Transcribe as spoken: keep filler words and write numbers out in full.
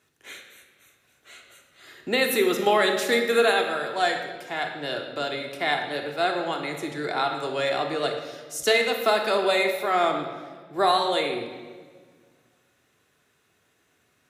Nancy was more intrigued than ever. Like, catnip, buddy, catnip. If I ever want Nancy Drew out of the way, I'll be like, stay the fuck away from Raleigh.